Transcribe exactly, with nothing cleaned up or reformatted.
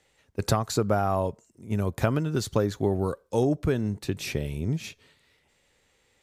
that talks about, you know, coming to this place where we're open to change.